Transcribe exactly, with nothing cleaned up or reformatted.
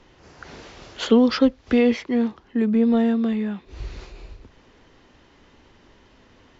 слушать песню любимая моя